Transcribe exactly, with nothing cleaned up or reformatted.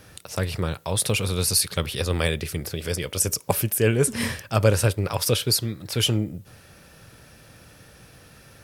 sage ich mal, Austausch, also das ist, glaube ich, eher so meine Definition. Ich weiß nicht, ob das jetzt offiziell ist, aber das ist halt ein Austausch zwischen